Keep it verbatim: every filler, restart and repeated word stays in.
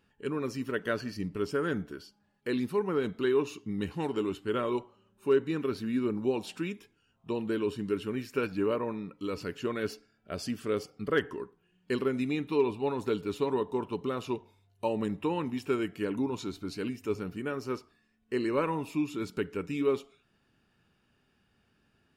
Era una cifra casi sin precedentes. El informe de empleos, mejor de lo esperado, fue bien recibido en Wall Street, donde los inversionistas llevaron las acciones a cifras récord. El rendimiento de los bonos del Tesoro a corto plazo aumentó en vista de que algunos especialistas en finanzas elevaron sus expectativas